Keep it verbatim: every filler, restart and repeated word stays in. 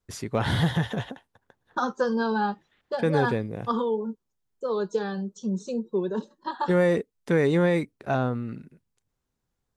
习惯，哦，真的吗？那真的那真的。哦，这我家人挺幸福的。因为对，因为嗯。